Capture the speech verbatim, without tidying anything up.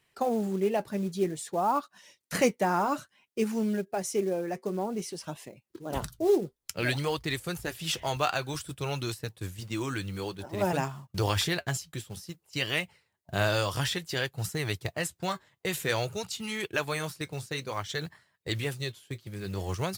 quand vous voulez, l'après-midi et le soir, très tard, et vous me passez le la commande et ce sera fait. Voilà. Ouh! Le voilà. numéro de téléphone s'affiche en bas à gauche tout au long de cette vidéo, le numéro de téléphone voilà. de Rachel, ainsi que son site euh, rachel-conseil avec un s point f r. On continue la voyance, les conseils de Rachel, et bienvenue à tous ceux qui viennent de nous rejoindre.